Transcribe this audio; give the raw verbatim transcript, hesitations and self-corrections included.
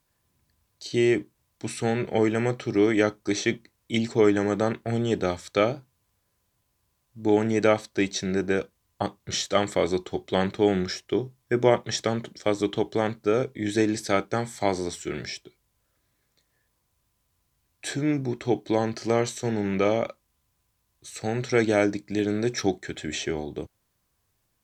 Ki bu son oylama turu yaklaşık ilk oylamadan on yedi hafta. Bu on yedi hafta içinde de altmıştan fazla toplantı olmuştu ve bu altmıştan fazla toplantı da yüz elli saatten fazla sürmüştü. Tüm bu toplantılar sonunda son tura geldiklerinde çok kötü bir şey oldu.